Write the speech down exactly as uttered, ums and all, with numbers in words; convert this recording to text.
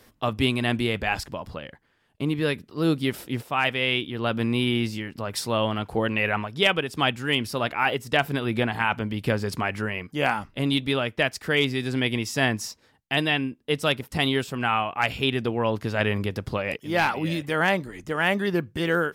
of being an N B A basketball player. And you'd be like, Luke, you're you're five eight, you're Lebanese, you're like slow and uncoordinated. I'm like, yeah, but it's my dream. So like, I, it's definitely going to happen because it's my dream. Yeah. And you'd be like, that's crazy. It doesn't make any sense. And then it's like if ten years from now, I hated the world because I didn't get to play it. Yeah, well, you, they're angry. They're angry. They're bitter.